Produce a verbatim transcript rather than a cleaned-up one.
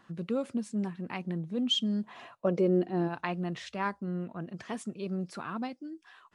Bedürfnissen, nach den eigenen Wünschen und den äh, eigenen Stärken und Interessen eben zu arbeiten